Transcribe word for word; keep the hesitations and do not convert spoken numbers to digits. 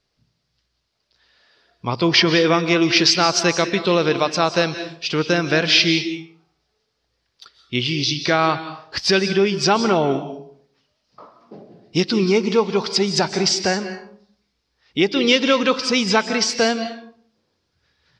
Matoušově evangeliu v šestnácté kapitole ve dvacátém čtvrtém verši Ježíš říká, chce-li kdo jít za mnou, je tu někdo, kdo chce jít za Kristem? Je tu někdo, kdo chce jít za Kristem?